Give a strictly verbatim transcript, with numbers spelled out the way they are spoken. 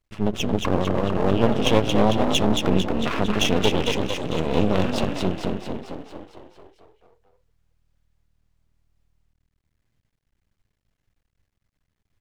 ماتش ماتش ماتش ولا انت شايف ان هو ماتش ممكن محدش يقدر يشوف ايه اللي هيحصل؟